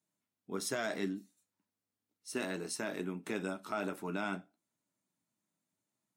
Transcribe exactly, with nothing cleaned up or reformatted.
وسائل، سأل سائل كذا، قال فلان.